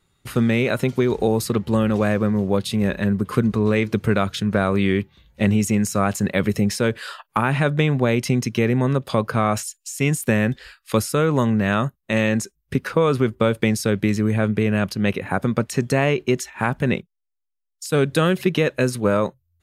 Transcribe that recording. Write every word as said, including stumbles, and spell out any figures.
For me, I think we were all sort of blown away when we were watching it, and we couldn't believe the production value and his insights and everything. So I have been waiting to get him on the podcast since then for so long now. And because we've both been so busy, we haven't been able to make it happen. But today it's happening. So don't forget as well,